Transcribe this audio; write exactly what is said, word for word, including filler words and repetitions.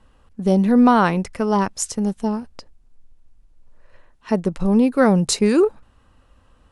Then her mind collapsed in a thought. Had the pony grown too?